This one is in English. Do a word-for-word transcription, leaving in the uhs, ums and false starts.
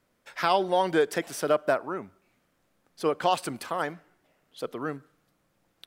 How long did it take to set up that room? So it cost him time, set the room.